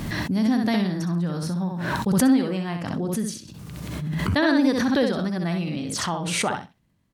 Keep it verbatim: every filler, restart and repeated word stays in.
你在看单元很长久的时候，我真的有恋爱感，我自己。当然，那个他对手那个男演员也超帅，